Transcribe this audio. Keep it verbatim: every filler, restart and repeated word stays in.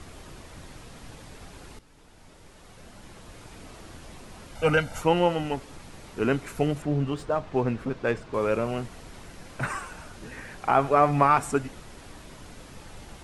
Eu lembro que foi uma, uma, eu lembro que foi um furdunço da porra no frente da escola. Era uma. a, a massa de